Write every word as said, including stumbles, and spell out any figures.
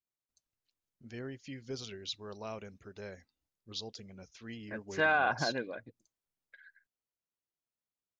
Very few visitors were allowed in per day, resulting in a three-year waiting अच्छा list. अरे भाई